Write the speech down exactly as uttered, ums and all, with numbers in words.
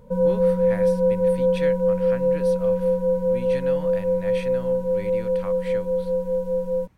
Wolf has been featured on hundreds of regional and national radio talk shows.